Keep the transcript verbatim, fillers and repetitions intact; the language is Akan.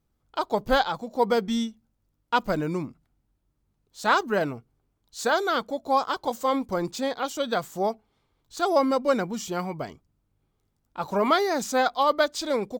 akɔpɛ akokɔ ba bi apa n'anum. Saa brɛ no, saa na akokɔ akɔfa mpɔnkye asogyafoɔ sɛ wɔmmɛbɔ n'abusua ho ban. Akorɔma yɛɛ sɛ ɔrebɛkyere nkokɔ